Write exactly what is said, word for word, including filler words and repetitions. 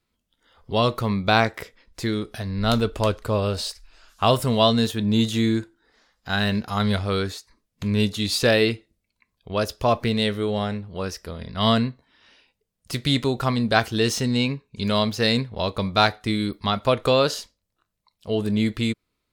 Welcome back to another podcast, Health and Wellness with Niju, and I'm your host, Niju Say. What's popping, everyone? What's going on? To people coming back listening, you know what I'm saying? Welcome back to my podcast. All the new people,